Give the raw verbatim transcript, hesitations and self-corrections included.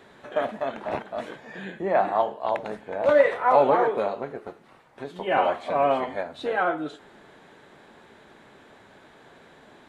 Yeah, I'll I'll take that. Let me, I'll, oh, look I'll, at that! Look at the pistol yeah, collection um, that you have. See, I was.